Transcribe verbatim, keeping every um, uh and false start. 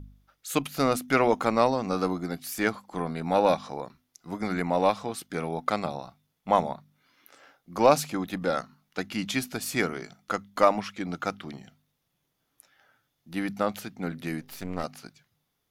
Собственно, с Первого канала надо выгнать всех, кроме Малахова. Выгнали Малахова с Первого канала. Мама, глазки у тебя такие чисто серые, как камушки на катуне. девятнадцать ноль девять семнадцать.